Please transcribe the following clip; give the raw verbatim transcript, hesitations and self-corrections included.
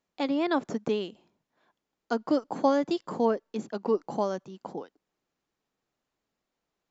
At the end of the day, a good quality code is a good quality code.